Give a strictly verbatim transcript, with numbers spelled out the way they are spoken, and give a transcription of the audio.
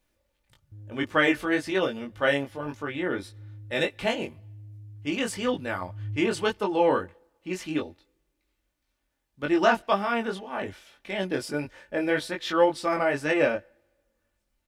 And we prayed for his healing. We've been praying for him for years. And it came. He is healed now. He is with the Lord. He's healed. But he left behind his wife, Candace, and, and their six-year-old son, Isaiah.